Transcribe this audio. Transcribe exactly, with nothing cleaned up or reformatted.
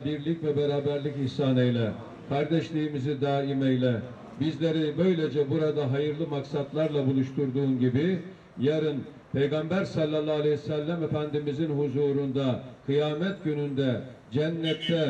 birlik ve beraberlik ihsan eyle. Kardeşliğimizi daim eyle. Bizleri böylece burada hayırlı maksatlarla buluşturduğun gibi yarın Peygamber sallallahu aleyhi ve sellem Efendimizin huzurunda kıyamet gününde cennette